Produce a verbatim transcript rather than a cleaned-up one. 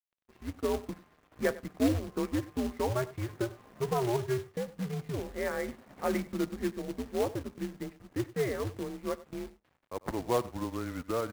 de Campos e aplicou multa ao gestor João Batista no valor de oitocentos e vinte e um reais. A leitura do resumo do voto é do presidente do T C E, Antônio Joaquim. Aprovado por unanimidade.